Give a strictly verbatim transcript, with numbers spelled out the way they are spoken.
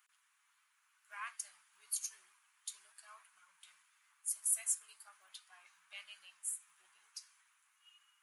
Grattan withdrew to Lookout Mountain, successfully covered by Bennigsen's brigade.